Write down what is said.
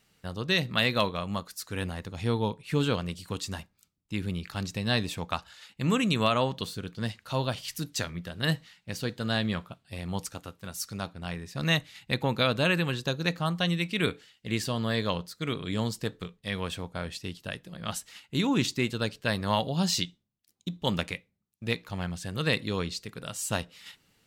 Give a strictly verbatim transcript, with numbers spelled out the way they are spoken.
などで、まあ、笑顔がうまく作れないとか、表情がね、ぎこちないっていう風に感じていないでしょうか。え無理に笑おうとするとね、顔が引きつっちゃうみたいなね、えそういった悩みをか、えー、持つ方ってのは少なくないですよね。え今回は誰でも自宅で簡単にできる理想の笑顔を作るよんステップ、えご紹介をしていきたいと思います。え用意していただきたいのはお箸いっぽんだけで構いませんので用意してください。